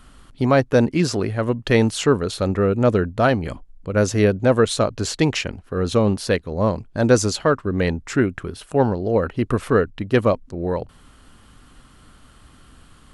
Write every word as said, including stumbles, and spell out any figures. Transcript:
He might then easily have obtained service under another daimyo, but as he had never sought distinction for his own sake alone, and as his heart remained true to his former lord, he preferred to give up the world.